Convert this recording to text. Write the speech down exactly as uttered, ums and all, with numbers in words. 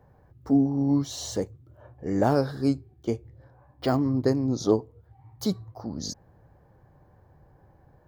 Poussez, Lariquet, Giandenzo, Ticouze.